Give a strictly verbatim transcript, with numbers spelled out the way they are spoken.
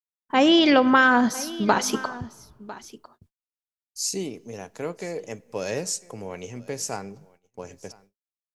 Ahí lo más básico. Sí, mira, creo que em- podés, como venís empezando, puedes empezar